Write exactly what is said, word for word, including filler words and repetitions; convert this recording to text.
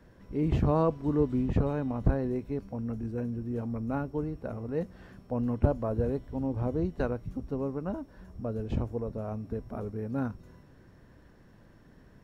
এই সবগুলো বিষয় মাথায় রেখে পণ্য ডিজাইন যদি আমরা না করি তাহলে পণ্যটা বাজারে কোনোভাবেই তারা কী করতে পারবে না, বাজারে সফলতা আনতে পারবে না।